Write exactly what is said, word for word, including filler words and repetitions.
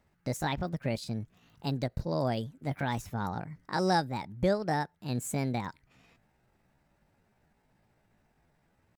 disciple the Christian, and deploy the Christ follower. I love that. Build up and send out.